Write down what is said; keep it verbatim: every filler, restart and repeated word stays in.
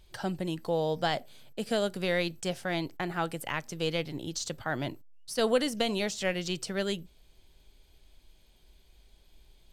company goal, but it could look very different on how it gets activated in each department. So what has been your strategy to really